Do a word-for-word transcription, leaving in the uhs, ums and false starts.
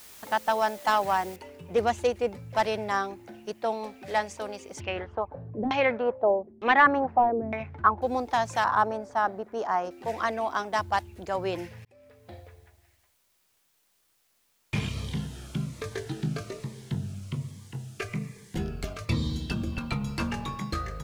katawan-tawan, devastated pa rin ng itong Lanzones scale. So, dahil dito, maraming farmer ang pumunta sa amin sa B P I kung ano ang dapat gawin.